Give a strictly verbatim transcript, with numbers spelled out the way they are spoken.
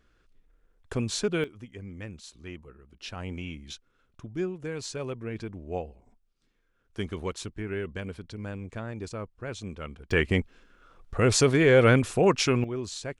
Consider the immense labor of the Chinese to build their celebrated wall. Think of what superior benefit to mankind is our present undertaking. Persevere, and fortune will sec